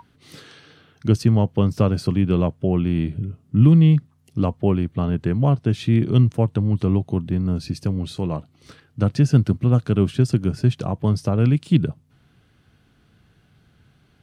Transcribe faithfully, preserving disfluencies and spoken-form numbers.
Găsim apă în stare solidă la polii Lunii, la polii planetei Marte și în foarte multe locuri din sistemul solar. Dar ce se întâmplă dacă reușești să găsești apă în stare lichidă?